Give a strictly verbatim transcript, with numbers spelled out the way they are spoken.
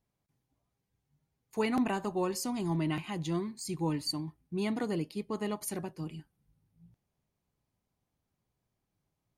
Fue nombrado Wolfson en homenaje a John C. Wolfson, miembro del equipo del observatorio.